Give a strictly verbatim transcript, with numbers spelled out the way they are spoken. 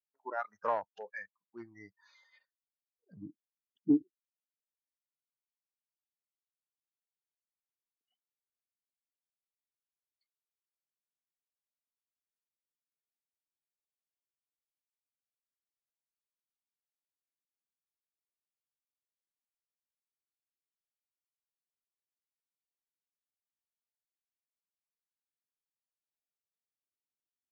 curarli troppo, ecco, quindi mh, sì,